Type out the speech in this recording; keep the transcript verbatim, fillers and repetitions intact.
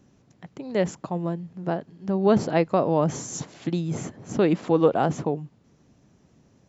I think that's common but the worst I got was fleas so it followed us home